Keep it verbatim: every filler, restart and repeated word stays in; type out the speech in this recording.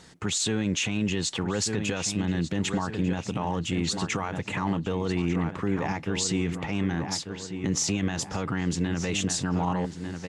pursuing changes to risk adjustment and benchmarking methodologies to drive accountability and improve accuracy of payments in C M S programs and innovation center models.